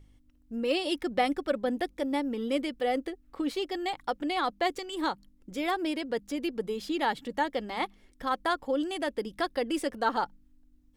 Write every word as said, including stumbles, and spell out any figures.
में इक बैंक प्रबंधक कन्नै मिलने दे परैंत्त खुशी कन्नै अपने आपै च निं हा जेह्ड़ा मेरे बच्चे दी बदेशी राश्ट्रीता कन्नै खाता खोह्लने दा तरीका कड्ढी सकदा हा।